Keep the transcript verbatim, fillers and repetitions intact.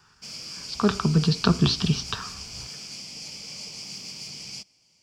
Сколько будет сто плюс триста?